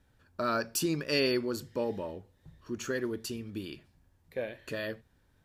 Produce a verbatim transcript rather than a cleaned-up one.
Uh, team A was Bobo, who traded with Team B. Okay. Okay.